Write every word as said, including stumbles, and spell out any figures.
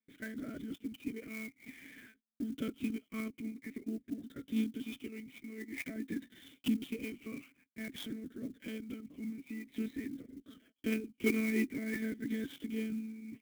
vijfduizend T B A. Unter T B A punkt F O punkt A T, das ist übrigens neu gestaltet. Geben Sie einfach Axolotl ein, dann kommen Sie zur Sendung. L drei drei, have a guest again.